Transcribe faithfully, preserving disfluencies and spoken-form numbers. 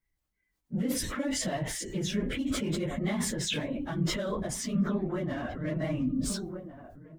This process is repeated if necessary until a single winner remains.